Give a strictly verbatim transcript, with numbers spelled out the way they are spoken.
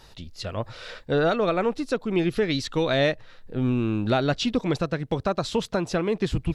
notizia, no? Eh, allora, la notizia a cui mi riferisco è, um, la, la cito come è stata riportata sostanzialmente su tutti